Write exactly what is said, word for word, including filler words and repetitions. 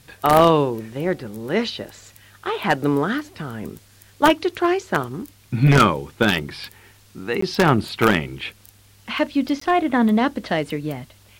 Oh, they're delicious. I had them last time. Like to try some? No, thanks. They sound strange. Have you decided on an appetizer yet?